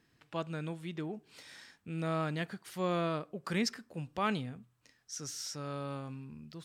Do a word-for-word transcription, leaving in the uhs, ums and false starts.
падна едно видео на някаква украинска компания с а,